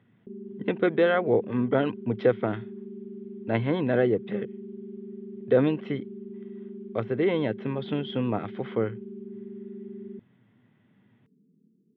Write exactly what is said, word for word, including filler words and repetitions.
Nyimpa biara wɔ mbra mu kyɛfa, na hɛn nyinara yɛ pɛ. Dɛm ntsi, ɔsɛ dɛ yenya tsema sunsum ma afofor.